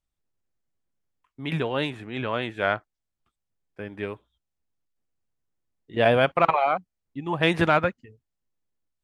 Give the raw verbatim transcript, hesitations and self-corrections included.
Milhões, milhões já, entendeu? E aí vai pra lá e não rende nada aqui.